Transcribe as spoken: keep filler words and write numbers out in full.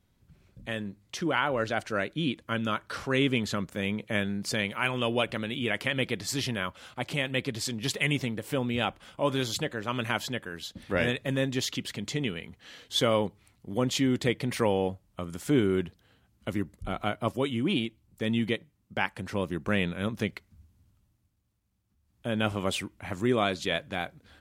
And two hours after I eat, I'm not craving something and saying, I don't know what I'm going to eat. I can't make a decision now. I can't make a decision. Just anything to fill me up. Oh, there's a Snickers. I'm going to have Snickers. Right. And, and then just keeps continuing. So once you take control of the food, of your uh, of what you eat, then you get back control of your brain. I don't think enough of us have realized yet that